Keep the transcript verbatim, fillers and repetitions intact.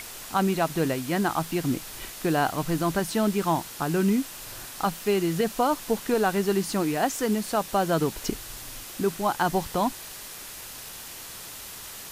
Amir Abdollahian a affirmé que la représentation d'Iran à l'ONU a fait des efforts pour que la résolution U S ne soit pas adoptée. Le point important